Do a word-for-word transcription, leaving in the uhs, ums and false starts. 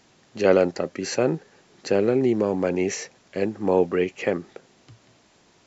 Jalan Tapisan Jalan Limau Manis and Mowbray Camp